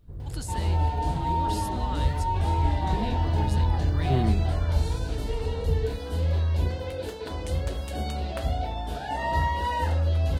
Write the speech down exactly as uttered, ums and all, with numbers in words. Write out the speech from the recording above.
To say your slides really represent your brand.